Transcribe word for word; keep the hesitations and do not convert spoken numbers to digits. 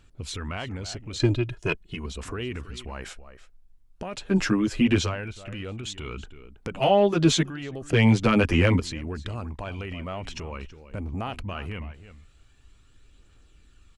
Of Sir Magnus it was hinted that he was afraid of his wife. But in truth he desired it to be understood that all the disagreeable things done at the embassy were done by Lady Mountjoy, and not by him.